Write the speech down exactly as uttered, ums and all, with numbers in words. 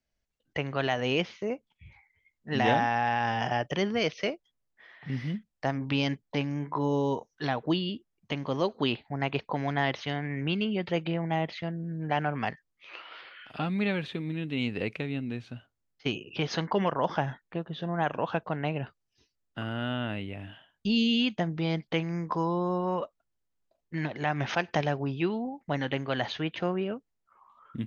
Tengo la D S, ¿Ya? la tres D S, Ujú. también tengo la Wii, tengo dos Wii, una que es como una versión mini y otra que es una versión la normal. Ah, mira, versión mini, no tenía idea que habían de esas. Sí, que son como rojas, creo que son unas rojas con negro. Ah, ya. Y también tengo, no, la, me falta la Wii U, bueno, tengo la Switch, obvio,